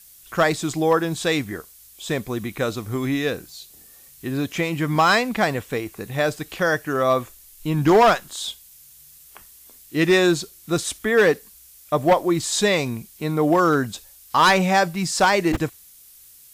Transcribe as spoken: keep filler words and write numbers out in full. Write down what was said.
Christ is Lord and Savior simply because of who he is. It is a change of mind kind of faith that has the character of endurance. It is the spirit of what we sing in the words, I have decided to